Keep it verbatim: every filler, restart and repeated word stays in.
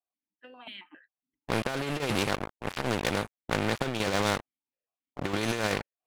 ทำไมอะคะ? มันก็เรื่อย ๆ ดีครับ ไม่ค่อยเหมือนกันเนาะ มันไม่ค่อยมีอะไรมาก ดูเรื่อย ๆ